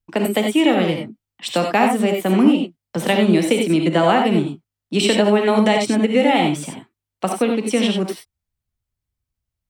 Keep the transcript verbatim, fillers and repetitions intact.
констатировали, что, оказывается, мы, по сравнению с этими бедолагами, еще довольно удачно добираемся, поскольку те живут в